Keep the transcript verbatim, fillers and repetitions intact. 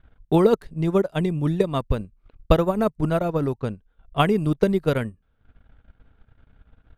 ओळख, निवड आणि मूल्यमापन, परवाना पुनरावलोकन आणि नूतनीकरण.